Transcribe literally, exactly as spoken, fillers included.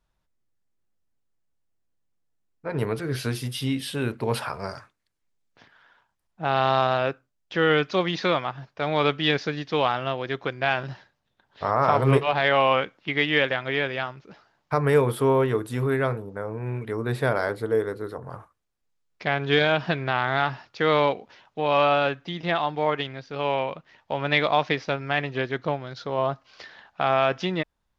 那你们这个实习期是多长啊？啊、就是做毕设嘛，等我的毕业设计做完了，我就滚蛋了，啊，差不他没多还有一个月、两个月的样子。他没有说有机会让你能留得下来之类的这种吗？感觉很难啊！就我第一天 onboarding 的时候，我们那个 office manager 就跟我们说，呃，今年。